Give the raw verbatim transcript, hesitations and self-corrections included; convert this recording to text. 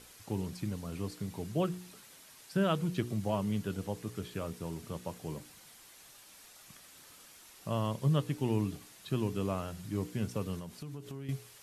acolo în ține mai jos când cobori, se aduce cumva aminte de faptul că și alții au lucrat pe acolo. Uh, în articolul celor de la European Southern Observatory